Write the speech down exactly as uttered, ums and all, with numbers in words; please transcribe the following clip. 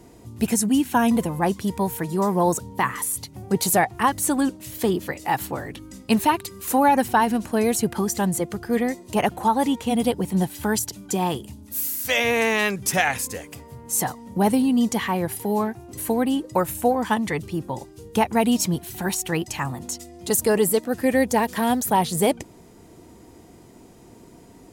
Because we find the right people for your roles fast, which is our absolute favorite F word. In fact, four out of five employers who post on ZipRecruiter get a quality candidate within the first day. Fantastic. So, whether you need to hire four, forty, or four hundred people, get ready to meet first-rate talent. Just go to ZipRecruiter.com slash zip